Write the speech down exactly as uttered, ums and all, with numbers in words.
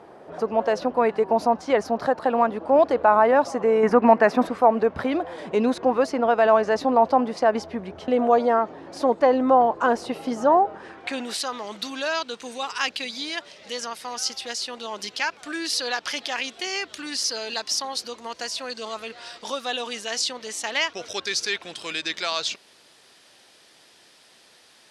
Les augmentations qui ont été consenties, elles sont très très loin du compte et par ailleurs c'est des augmentations sous forme de primes et nous ce qu'on veut c'est une revalorisation de l'ensemble du service public. Les moyens sont tellement insuffisants que nous sommes en douleur de pouvoir accueillir des enfants en situation de handicap, plus la précarité, plus l'absence d'augmentation et de revalorisation des salaires. Pour protester contre les déclarations